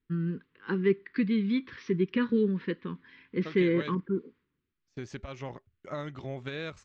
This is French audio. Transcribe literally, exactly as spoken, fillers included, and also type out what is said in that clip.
Mmh, avec que des vitres, c'est des carreaux en fait, hein, et OK, c'est ouais. un peu C'est c'est pas genre un grand verre,